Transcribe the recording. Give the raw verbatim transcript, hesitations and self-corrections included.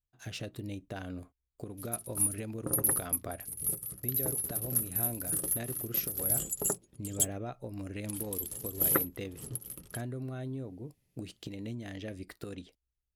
ashatu n'etaano kuruga omu rurembo rukuru Kampala. Baingi abarikutaaha omu ihanga nari kurushohora nibaraba omu rurembo oru orwa Entebbe kandi omwanya ogu guhikaine n'enyanja Victoria.